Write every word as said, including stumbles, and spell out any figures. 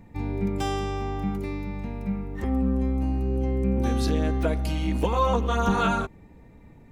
Невже такі вона?